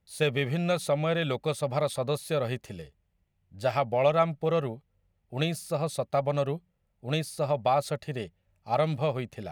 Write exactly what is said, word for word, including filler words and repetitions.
ସେ ବିଭିନ୍ନ ସମୟରେ ଲୋକସଭାର ସଦସ୍ୟ ରହିଥିଲେ, ଯାହା ବଳରାମପୁରରୁ ଉଣେଇଶ ଶହ ସତାବନ ରୁ ଉଣେଇଶ ଶହ ବାଷଠି ରେ ଆରମ୍ଭ ହୋଇଥିଲା ।